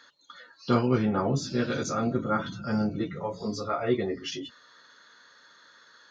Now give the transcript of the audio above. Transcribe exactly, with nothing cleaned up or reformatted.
Darüber hinaus wäre es angebracht, einen Blick auf unsere eigene Geschichte